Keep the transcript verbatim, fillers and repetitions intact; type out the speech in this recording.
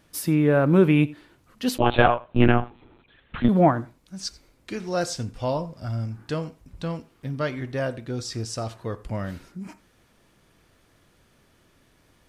see a movie, just watch out, you know. Pre-warn. That's a good lesson, Paul. Um, don't don't invite your dad to go see a softcore porn.